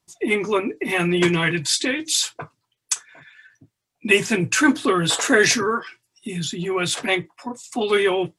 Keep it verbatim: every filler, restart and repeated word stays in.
England and the United States. Nathan Trimpler is treasurer. He is a U S bank portfolio